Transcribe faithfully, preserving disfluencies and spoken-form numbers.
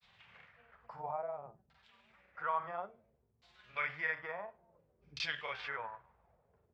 구하라. 그러면 너희에게 주실 것이요